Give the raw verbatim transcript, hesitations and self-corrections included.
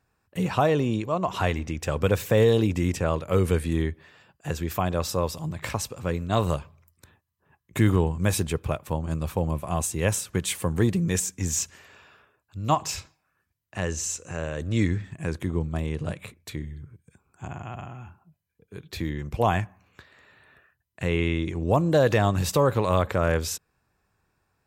a highly, well, not highly detailed, but a fairly detailed overview as we find ourselves on the cusp of another Google Messenger platform in the form of R C S, which from reading this is not as uh, new as Google may like to uh, to imply. A wander down historical archives